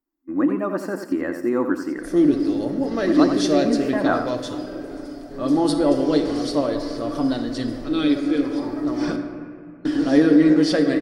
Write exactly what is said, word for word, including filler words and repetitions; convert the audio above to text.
Winnie Novoselsky as the overseer. Through the door. What made you decide to become a boxer? Um, I was a bit overweight when I started, so I come down the gym. I know how you feel. No, no, you're in good shape, mate.